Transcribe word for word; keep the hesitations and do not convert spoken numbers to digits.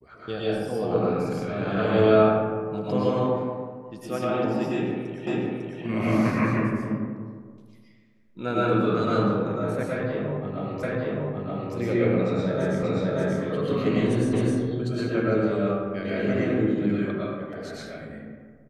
いや、そうなんですよね。あれが元の実話に基づいているっていう。なんだろう、なんだろう、さっきの、あの、さっきの、あの、釣りが話じゃないですけど、ちょっと懸念してる感じは、やりにくいというか、確かにね。